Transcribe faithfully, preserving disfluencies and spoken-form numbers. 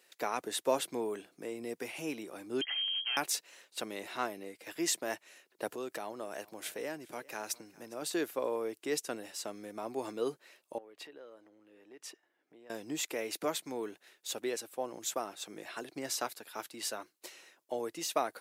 skarpe spørgsmål med en behagelig og imødekommende vært, som har en karisma, der både gavner atmosfæren i podcasten, men også for gæsterne, som Mambo har med, og tillader nogle lidt mere nysgerrige spørgsmål, så vi altså får nogle svar, som har lidt mere saft og kraft i sig. Og de svar